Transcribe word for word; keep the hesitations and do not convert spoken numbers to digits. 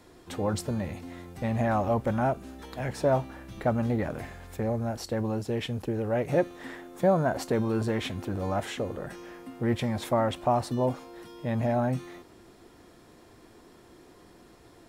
towards the knee. Inhale, open up. Exhale, coming together. Feeling that stabilization through the right hip. Feeling that stabilization through the left shoulder. Reaching as far as possible. Inhaling.